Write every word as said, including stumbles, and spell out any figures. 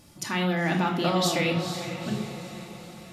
Tyler about the industry. Oh.